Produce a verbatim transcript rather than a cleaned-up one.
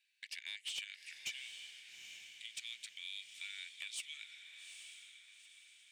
To Acts chapter two, he talked about that. Guess what?